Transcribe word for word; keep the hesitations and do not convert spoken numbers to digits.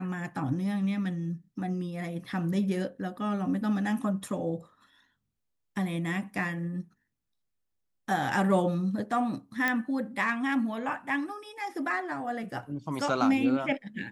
ำมาต่อเนื่องเนี่ยมันมันมีอะไรทำได้เยอะแล้วก็เราไม่ต้องมานั่งคอนโทรลอะไรนะการเอ่ออารมณ์ต้องห้ามพูดดังห้ามหัวเราะดังนู่นนี่นั่นคือบ้านเราอะไรก็มีความอิก็สระไม่เยอะไม่ใช่ปัญหา